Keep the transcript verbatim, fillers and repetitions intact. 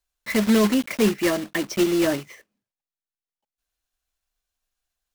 Chefnogi cleifion a'i teuluoedd.